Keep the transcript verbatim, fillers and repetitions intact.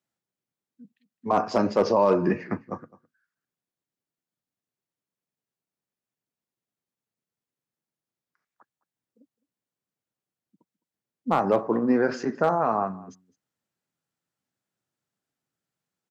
Ma senza soldi. Ma dopo l'università